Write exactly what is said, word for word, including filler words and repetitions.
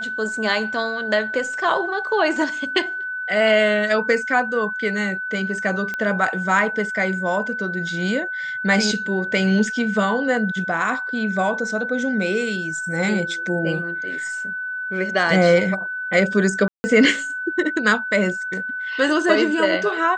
de cozinhar, então deve pescar alguma coisa. É, é o pescador, porque, né, tem pescador que traba vai pescar e volta todo dia, mas, Sim, tipo, tem uns que vão, né, de barco e volta só depois de um mês, né, sim, tem tipo, muito isso. Verdade. é, é por isso que eu pensei na pesca. Mas você Pois adivinhou muito é. rápido.